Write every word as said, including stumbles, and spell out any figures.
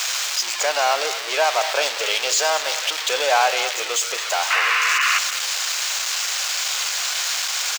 Il canale mirava a prendere in esame tutte le aree dello spettacolo.